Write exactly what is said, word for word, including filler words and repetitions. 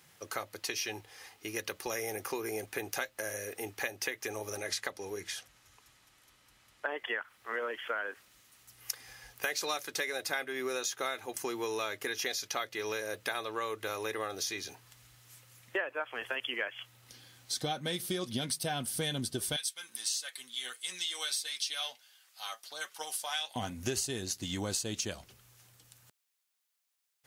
competition you get to play in, including in, Pent- uh, in Penticton over the next couple of weeks. Thank you. I'm really excited. Thanks a lot for taking the time to be with us, Scott. Hopefully we'll uh, get a chance to talk to you uh, down the road uh, later on in the season. Yeah, definitely. Thank you, guys. Scott Mayfield, Youngstown Phantoms defenseman, his second year in the U S H L. Our player profile on This Is the U S H L.